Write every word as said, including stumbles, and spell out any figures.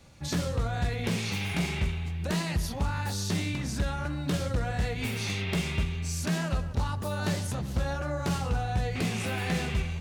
That's why she's underage. Said a papa, it's a federal and